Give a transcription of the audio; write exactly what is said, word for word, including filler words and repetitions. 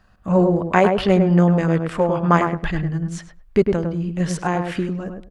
Oh, I claim no merit for my repentance, bitterly as I feel it.